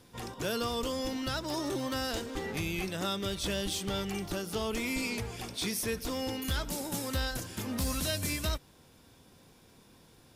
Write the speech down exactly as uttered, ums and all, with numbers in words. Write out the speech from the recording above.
دلارم نبونه این همه چشم انتظاری چی ستوم نبونه برده بی